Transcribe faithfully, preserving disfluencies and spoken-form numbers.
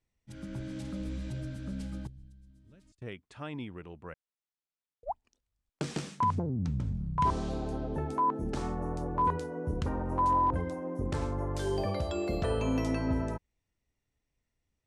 Let's take tiny riddle break.